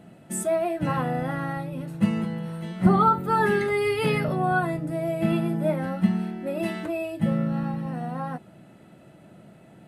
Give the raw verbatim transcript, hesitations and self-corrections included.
Save my life. Hopefully one day they'll make me go out.